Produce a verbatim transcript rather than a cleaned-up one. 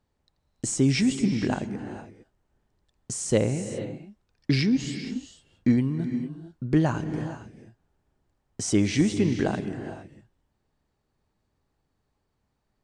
C'est juste une blague. C'est juste une blague. C'est juste une blague.